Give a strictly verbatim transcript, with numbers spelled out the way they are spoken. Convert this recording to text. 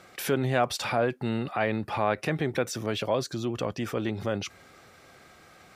für den Herbst halten ein paar Campingplätze für euch rausgesucht. Auch die verlinken wir in